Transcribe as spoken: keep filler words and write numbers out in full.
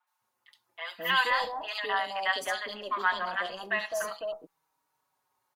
En flora tiene una vegetación de tipo matorral disperso